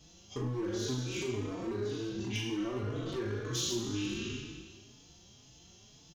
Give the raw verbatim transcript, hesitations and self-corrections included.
Première solution de la relativité générale appliquée à la cosmologie.